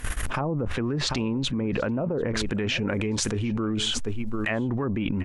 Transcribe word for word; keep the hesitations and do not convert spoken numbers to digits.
how the Philistines made another expedition against the Hebrews and were beaten.